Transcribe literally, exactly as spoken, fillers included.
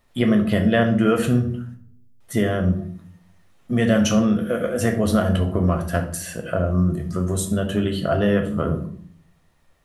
jemanden kennenlernen dürfen, der mir dann schon äh, sehr großen Eindruck gemacht hat. Ähm, wir wussten natürlich alle,